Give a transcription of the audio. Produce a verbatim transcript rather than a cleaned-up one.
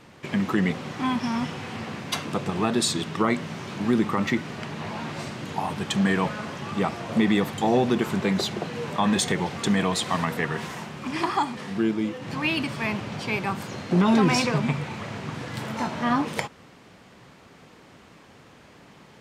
and creamy. Mm-hmm. But the lettuce is bright, really crunchy. Oh, the tomato. Yeah, maybe of all the different things on this table, tomatoes are my favorite. Really? Three different shades of nice. Tomato.